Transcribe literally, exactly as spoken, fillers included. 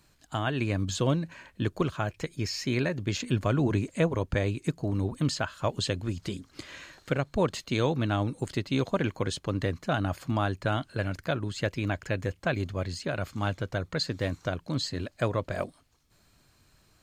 Qal li hemm bżonn li kulħadd jissieled biex il-valuri Ewropej ikunu imsaħħa u segwiti. Fir-rapport tiegħu minn hawn u ftit ieħor il-korrispondent tagħna f'Malta Leonard Kallus jagħtina aktar dettalji dwar iż-żjara f'Malta tal-President tal-Kunsill Ewropew.